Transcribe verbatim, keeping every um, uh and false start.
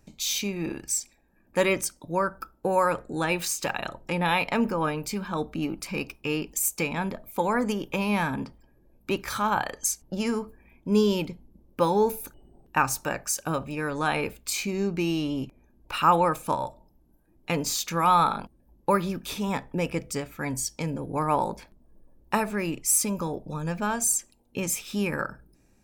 choose that it's work or lifestyle. And I am going to help you take a stand for the and, because you need both aspects of your life to be powerful and strong, or you can't make a difference in the world. Every single one of us is here